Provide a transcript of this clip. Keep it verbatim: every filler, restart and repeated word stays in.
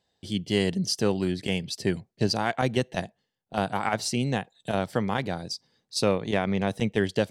he did and still lose games too. Because I, I get that. Uh, I- I've seen that uh, from my guys. So, yeah, I mean, I think there's definitely